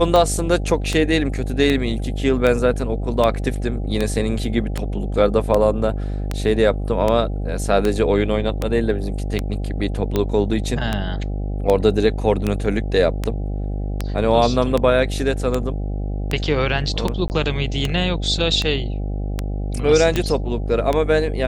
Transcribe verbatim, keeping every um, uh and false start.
konuda aslında çok şey değilim, kötü değilim. İlk iki yıl ben zaten okulda aktiftim. Yine seninki gibi topluluklarda falan da şey de yaptım ama sadece oyun oynatma değil de bizimki teknik bir topluluk olduğu için He. orada direkt koordinatörlük de yaptım. Hani o Dostum. anlamda bayağı kişi de tanıdım. Peki öğrenci toplulukları mıydı yine yoksa şey? Öğrenci toplulukları ama benim